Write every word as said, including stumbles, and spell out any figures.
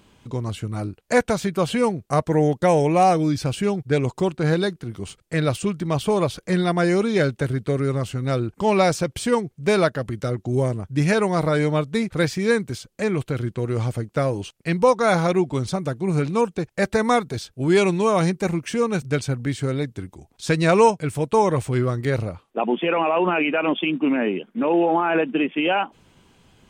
Nacional. Esta situación ha provocado la agudización de los cortes eléctricos en las últimas horas en la mayoría del territorio nacional, con la excepción de la capital cubana, dijeron a Radio Martí residentes en los territorios afectados. En Boca de Jaruco, en Santa Cruz del Norte, este martes hubieron nuevas interrupciones del servicio eléctrico, señaló el fotógrafo Iván Guerra. La pusieron a la una, la quitaron cinco y media. No hubo más electricidad.